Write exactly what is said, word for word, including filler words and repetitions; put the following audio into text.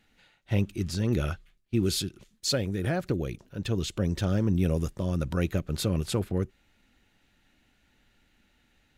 Hank Idzinga, he was saying they'd have to wait until the springtime and, you know, the thaw and the breakup and so on and so forth.